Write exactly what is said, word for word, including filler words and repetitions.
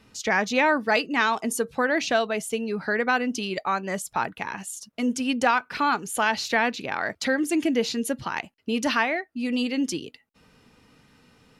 Strategy Hour right now and support our show by saying you heard about Indeed on this podcast. Indeed.com slash strategy hour. Terms and conditions apply. Need to hire? You need Indeed.